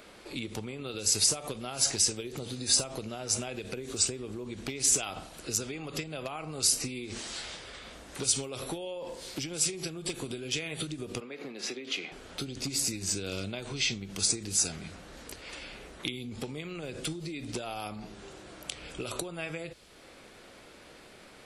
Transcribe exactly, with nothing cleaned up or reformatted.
je pomembno, da se vsak od nas, ker se verjetno tudi vsak od nas znajde prej ko slej v vlogi pesa, zavemo te nevarnosti, da smo lahko že naslednji trenutek udeleženi tudi v prometni nesreči, tudi tisti z najhujšimi posledicami. In pomembno je tudi, da lahko največ